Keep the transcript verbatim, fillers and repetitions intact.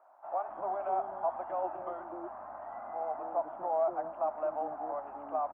Once the winner of the Golden Boot for the top scorer at club level for his club.